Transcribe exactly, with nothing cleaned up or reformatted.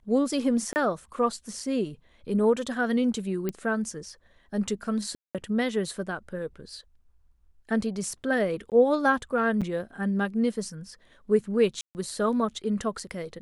Wolsey himself crossed the sea in order to have an interview with Francis and to concert measures for that purpose, and he displayed all that grandeur and magnificence with which he was so much intoxicated.